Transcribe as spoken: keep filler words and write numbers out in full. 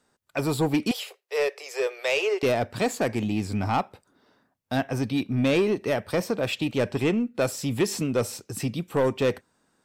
Also so wie ich äh, diese Mail der Erpresser gelesen habe, äh, also die Mail der Erpresser, da steht ja drin, dass sie wissen, dass C D Projekt